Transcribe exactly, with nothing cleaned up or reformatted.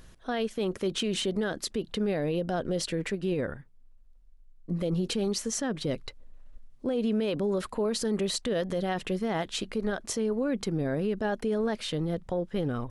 I think that you should not speak to Mary about Mister Tregear." Then he changed the subject. Lady Mabel, of course, understood that after that she could not say a word to Mary about the election at Polpenno.